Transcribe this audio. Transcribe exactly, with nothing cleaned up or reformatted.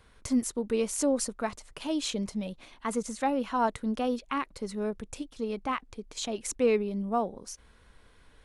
will be a source of gratification to me, as it is very hard to engage actors who are particularly adapted to Shakespearean roles.